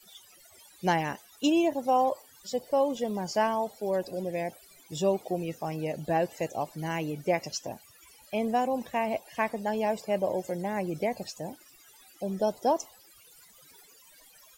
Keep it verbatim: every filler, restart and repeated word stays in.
Nou ja, in ieder geval, ze kozen massaal voor het onderwerp zo kom je van je buikvet af na je dertigste. En waarom ga, ga ik het nou juist hebben over na je dertigste? Omdat dat